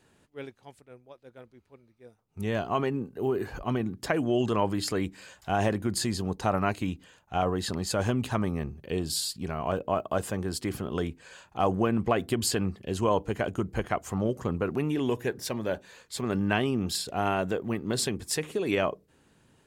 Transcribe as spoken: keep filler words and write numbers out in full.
really confident in what they're going to be putting together. Yeah, I mean, I mean, Tay Walden obviously uh, had a good season with Taranaki uh, recently, so him coming in is, you know, I, I, I think is definitely a win. Blake Gibson as well, pick up a good pickup from Auckland. But when you look at some of the some of the names uh, that went missing, particularly out